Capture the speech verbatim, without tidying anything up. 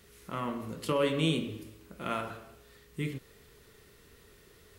Um, that's all you need. Uh, you can